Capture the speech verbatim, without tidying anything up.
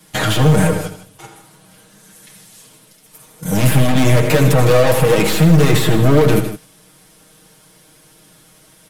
gezonnen hebben. En wie van jullie herkent dan wel van, ja, ik zing deze woorden